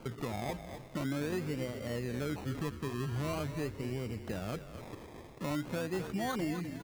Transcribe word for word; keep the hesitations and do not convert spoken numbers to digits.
God. And there is a relationship that we have with the Word of God. And so this morning,